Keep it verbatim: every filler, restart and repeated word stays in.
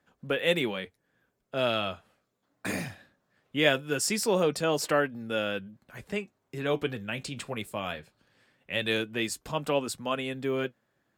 But anyway, uh, yeah, the Cecil Hotel started in the, I think it opened in nineteen twenty-five. And uh, they pumped all this money into it.